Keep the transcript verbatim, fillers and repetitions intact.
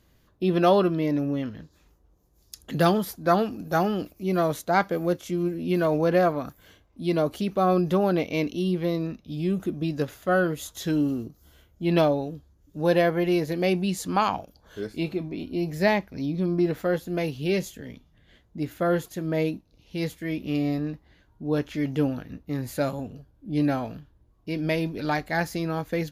even older men and women. Don't, don't, don't, you know, stop at what you, you know, whatever, you know, keep on doing it. And even you could be the first to, you know, whatever it is. It may be small. Yes. It could be, exactly. You can be the first to make history, the first to make history in what you're doing. And so, you know, it may be like I seen on Facebook